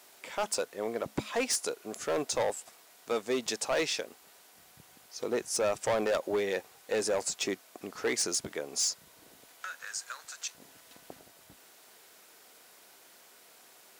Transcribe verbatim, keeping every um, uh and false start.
cut it and we're going to paste it in front of the vegetation. So let's uh, find out where as altitude increases begins. As altitude